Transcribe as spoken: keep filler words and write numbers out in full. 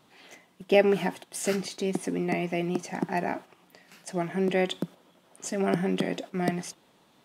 Again, we have the percentages, so we know they need to add up to one hundred. So one hundred minus